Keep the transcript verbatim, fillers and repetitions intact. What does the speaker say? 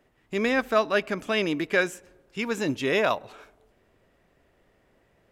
He may have felt like complaining because he was in jail.